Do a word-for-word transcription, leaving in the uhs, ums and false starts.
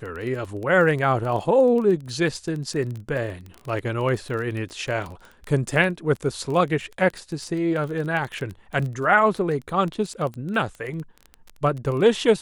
factory of wearing out a whole existence in bed, like an oyster in its shell, content with the sluggish ecstasy of inaction, and drowsily conscious of nothing but delicious